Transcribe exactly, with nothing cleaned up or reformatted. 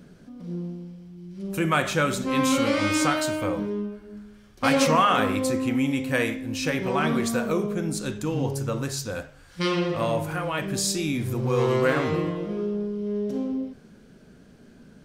Through my chosen instrument on the saxophone, I try to communicate and shape a language that opens a door to the listener of how I perceive the world around me.